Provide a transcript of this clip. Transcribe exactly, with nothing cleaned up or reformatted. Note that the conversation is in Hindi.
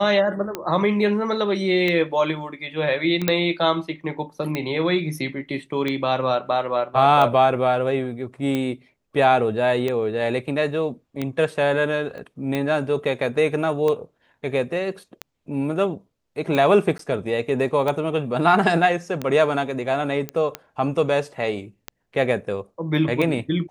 हाँ यार, मतलब हम इंडियंस में मतलब ये बॉलीवुड के जो है ये नए काम सीखने को पसंद ही नहीं है, वही घिसी पिटी स्टोरी बार बार बार बार बार हाँ बार। बार बार वही, क्योंकि प्यार हो जाए ये हो जाए। लेकिन यार जो इंटरस्टेलर ने ना जो क्या कहते हैं एक ना वो क्या कहते हैं एक, मतलब एक लेवल फिक्स कर दिया है कि देखो अगर तुम्हें कुछ बनाना है ना इससे बढ़िया बना के दिखाना, नहीं तो हम तो बेस्ट है ही। क्या कहते हो? और है कि बिल्कुल नहीं? बिल्कुल